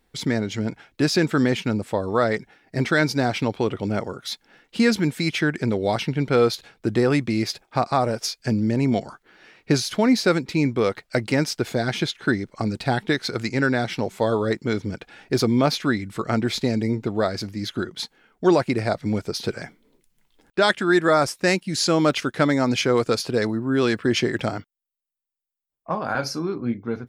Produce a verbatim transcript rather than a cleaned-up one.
management, disinformation on the far right, and transnational political networks. He has been featured in The Washington Post, The Daily Beast, Haaretz, and many more. His twenty seventeen book, Against the Fascist Creep on the Tactics of the International Far-Right Movement, is a must-read for understanding the rise of these groups. We're lucky to have him with us today. Doctor Reed Ross, thank you so much for coming on the show with us today. We really appreciate your time. Oh, absolutely, Griffith.